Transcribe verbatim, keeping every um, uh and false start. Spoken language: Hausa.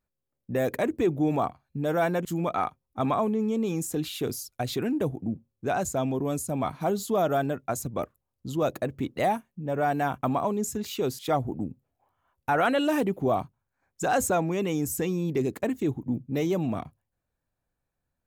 Daga ƙarfe goma na ranar Juma'a a ma'aunin yanayin Celsius ashirin da hudu za a samu ruwan sama har zuwa ranar Asabar zuwa ƙarfe ɗaya na rana a ma'aunin Celsius sha hudu. A ranar Lahadi kuwa za a samu yanayin sanyi daga ƙarfe hudu na yamma